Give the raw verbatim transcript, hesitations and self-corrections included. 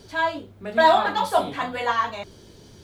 ใช่แปลว่ามันต้องส่งทันเวลาไง